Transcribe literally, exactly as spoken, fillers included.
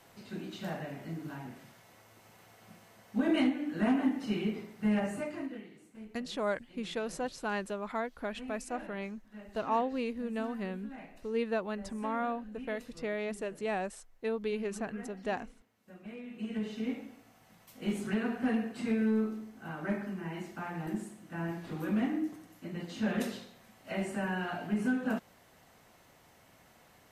to each other in life. Women lamented their secondary status. In short, he shows such signs of a heart crushed by suffering that all we who know him believe that when tomorrow the fair Quiteria says yes, it will be his sentence of death. The male leadership is reluctant to uh, recognize violence done to women in the church as a result of